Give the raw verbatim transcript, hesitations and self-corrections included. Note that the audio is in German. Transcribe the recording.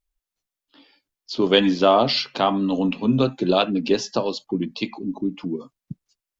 Zur Vernissage kamen rund hundert geladene Gäste aus Politik und Kultur.